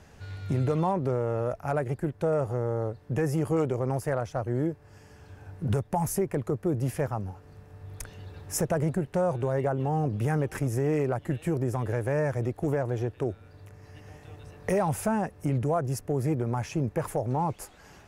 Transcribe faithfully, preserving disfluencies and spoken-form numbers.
Il demande à l'agriculteur désireux de renoncer à la charrue de penser quelque peu différemment. Cet agriculteur doit également bien maîtriser la culture des engrais verts et des couverts végétaux. Et enfin, il doit disposer de machines performantes